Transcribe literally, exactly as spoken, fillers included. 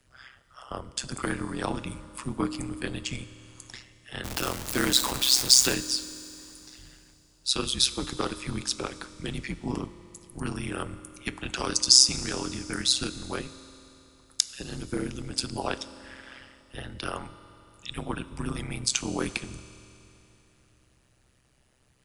um, to the greater reality through working with energy and um, various consciousness states. So as we spoke about a few weeks back, many people are really um, hypnotized to seeing reality a very certain way and in a very limited light. And um, you know what it really means to awaken